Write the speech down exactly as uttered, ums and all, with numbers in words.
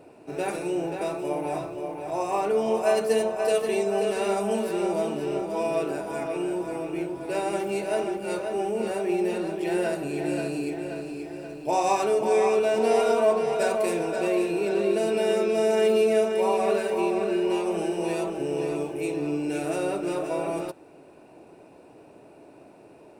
ذبحوا بقرة قالوا أتتخذنا هزوا قال أعوذ بالله أن أكون من الجاهلين قالوا ادع لنا ربك يبين لنا ما هي قال إنه يقول إنها بقرة